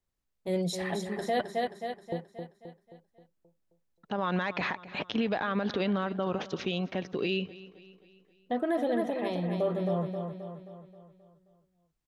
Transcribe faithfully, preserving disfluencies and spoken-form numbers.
يعني مش مش متخيله. طبعا معاكي حق، احكي لي بقى عملتوا ايه النهارده ورحتوا فين كلتوا ايه؟ احنا كنا في الامتحان برضه النهارده.